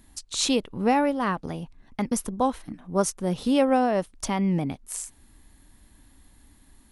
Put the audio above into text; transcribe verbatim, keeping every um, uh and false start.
cheered very loudly, and Mister Boffin was the hero of ten minutes.